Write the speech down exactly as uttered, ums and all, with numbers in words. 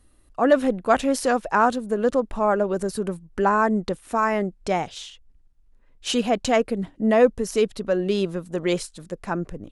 Olive had got herself out of the little parlour with a sort of blind, defiant dash. She had taken no perceptible leave of the rest of the company.